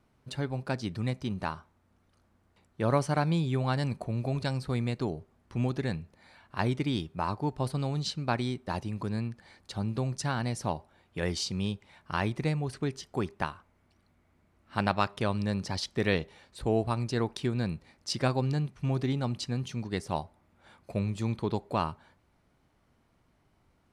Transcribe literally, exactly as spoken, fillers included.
철봉까지 눈에 띈다. 여러 사람이 이용하는 공공장소임에도 부모들은 아이들이 마구 벗어놓은 신발이 나뒹구는 전동차 안에서 열심히 아이들의 모습을 찍고 있다. 하나밖에 없는 자식들을 소황제로 키우는 지각 없는 부모들이 넘치는 중국에서 공중도덕과